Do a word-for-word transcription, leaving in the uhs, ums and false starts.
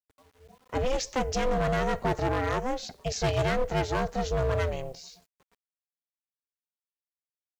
Havia estat ja nomenada quatre vegades i seguiran tres altres nomenaments.